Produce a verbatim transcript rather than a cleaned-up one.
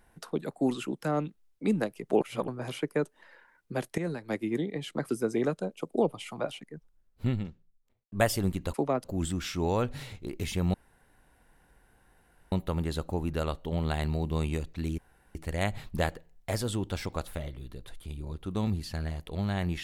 hogy a kurzus után mindenképp olvasson verseket, mert tényleg megéri, és megfizet az élete, csak olvasson verseket. Beszélünk itt a Fovált kurzusról, és én mondtam, hogy ez a Covid alatt online módon jött létre, de hát ez azóta sokat fejlődött, hogy én jól tudom, hiszen lehet online is